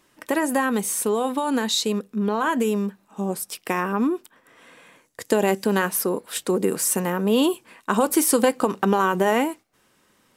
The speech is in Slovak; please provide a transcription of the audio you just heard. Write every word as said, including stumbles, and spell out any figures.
Teraz dáme slovo našim mladým hostkám, ktoré tu nás sú v štúdiu s nami. A hoci sú vekom mladé,